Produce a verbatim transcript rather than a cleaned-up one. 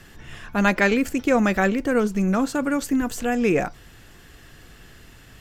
Ανακαλύφθηκε ο μεγαλύτερος δεινόσαυρος στην Αυστραλία.